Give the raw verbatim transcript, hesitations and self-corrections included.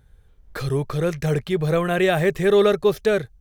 खरोखरच धडकी भरवणारे आहेत हे रोलरकोस्टर.